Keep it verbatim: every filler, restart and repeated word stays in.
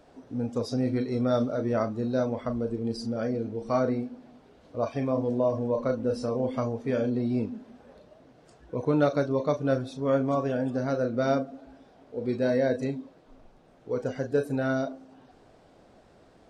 من تصنيف الإمام أبي عبد الله محمد بن إسماعيل البخاري رحمه الله وقدس روحه في عليين. وكنا قد وقفنا في الأسبوع الماضي عند هذا الباب وبداياته، وتحدثنا